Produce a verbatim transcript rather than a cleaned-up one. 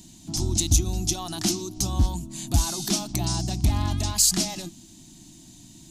부재중 전화 두통 바로 걷다가 다시 내려